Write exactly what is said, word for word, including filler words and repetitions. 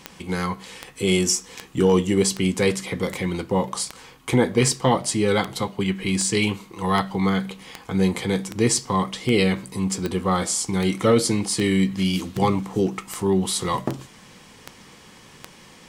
now is your U S B data cable that came in the box. Connect this part to your laptop or your P C or Apple Mac, and then connect this part here into the device. Now it goes into the one port for all slot.